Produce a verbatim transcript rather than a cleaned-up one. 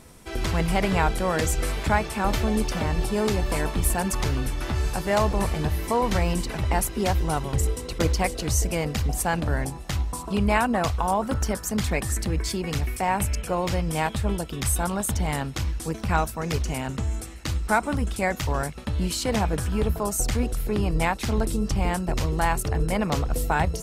When heading outdoors, try California Tan Heliotherapy Sunscreen, available in a full range of S P F levels to protect your skin from sunburn. You now know all the tips and tricks to achieving a fast, golden, natural-looking sunless tan with California Tan. Properly cared for, you should have a beautiful, streak-free and natural-looking tan that will last a minimum of five to